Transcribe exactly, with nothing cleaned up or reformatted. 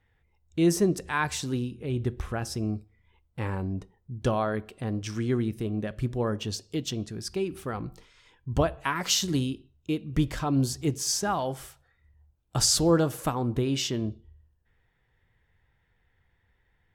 isn't actually a depressing and dark and dreary thing that people are just itching to escape from, but actually it becomes itself a sort of foundation